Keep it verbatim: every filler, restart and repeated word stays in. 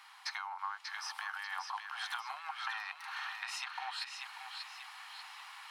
Parce qu'on aurait pu espérer encore plus de monde, mais les circonstances.